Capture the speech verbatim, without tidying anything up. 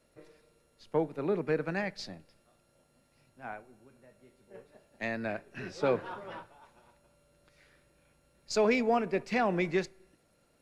spoke with a little bit of an accent. Now, wouldn't that get you, boys? And uh, so, so he wanted to tell me just